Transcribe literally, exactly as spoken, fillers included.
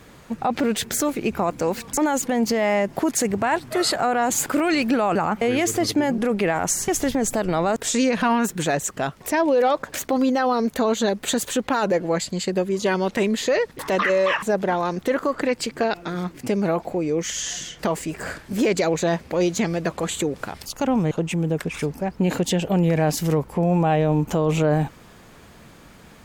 Oprócz psów i kotów. U nas będzie kucyk Bartuś oraz królik Lola. Jesteśmy drugi raz. Jesteśmy z Tarnowa. Przyjechałam z Brzeska. Cały rok wspominałam to, że przez przypadek właśnie się dowiedziałam o tej mszy. Wtedy zabrałam tylko krecika, a w tym roku już Tofik wiedział, że pojedziemy do kościółka. Skoro my chodzimy do kościółka, nie chociaż oni raz w roku mają to, że